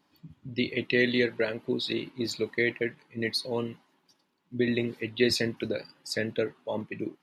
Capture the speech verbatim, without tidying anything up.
The Atelier Brancusi is located in its own building adjacent to the Centre Pompidou.